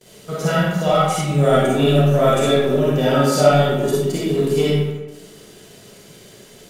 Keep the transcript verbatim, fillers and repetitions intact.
From time clock to your Arduino project, the one downside of this particular kit